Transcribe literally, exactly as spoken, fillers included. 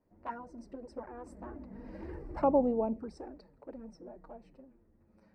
thousand students were asked that. Probably one percent could answer that question.